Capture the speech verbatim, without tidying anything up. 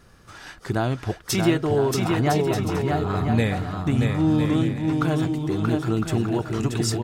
그다음에 복지제도를 많이 알지 않냐. 네. 근데 네. 이분은 네. 북한을 샀기 때문에 그런 정보가 부족했을